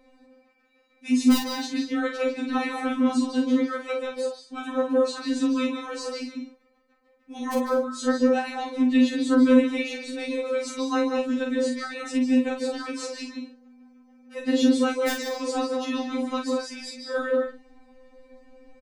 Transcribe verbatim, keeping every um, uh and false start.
These mechanisms irritate the diaphragm muscles and trigger hiccups whenever a person is awake or asleep. Moreover, certain medical conditions or medications may increase the likelihood of experiencing hiccups during sleep. Conditions like gastroesophageal reflux disease occur.